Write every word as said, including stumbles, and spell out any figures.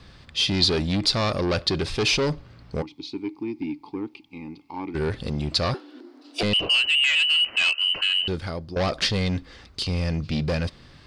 She's a Utah elected official, more specifically the clerk and auditor in Utah, and of how blockchain can be beneficial